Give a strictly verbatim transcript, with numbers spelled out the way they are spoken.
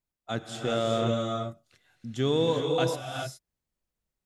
अच्छा, जो अस,